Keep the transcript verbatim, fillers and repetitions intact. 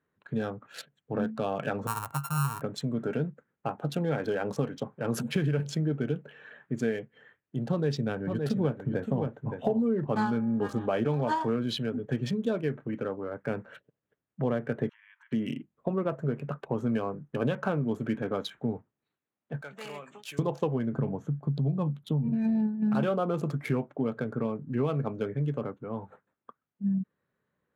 그냥 뭐랄까 양서류나 파충류 이런 친구들은 아 파충류가 아니죠. 양서류죠. 양서류 이런 친구들은 이제 인터넷이나 아니면 유튜브 인터넷이나 같은 유튜브 데서 같은 막 데서 허물 벗는 모습 막 이런 거 보여주시면은 되게 신기하게 보이더라고요. 약간 뭐랄까 되게 이 허물 같은 거 이렇게 딱 벗으면 연약한 모습이 돼 가지고 약간 네 그런 그렇죠. 기운 없어 보이는 그런 모습? 그것도 뭔가 좀 음. 아련하면서도 귀엽고 약간 그런 묘한 감정이 생기더라고요. 음.